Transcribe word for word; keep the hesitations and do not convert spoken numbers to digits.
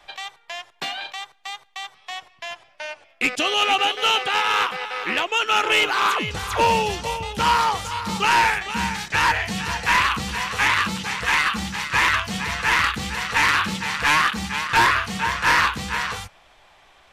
Y todo la bandota, la mano arriba. Un, dos, tres, dale.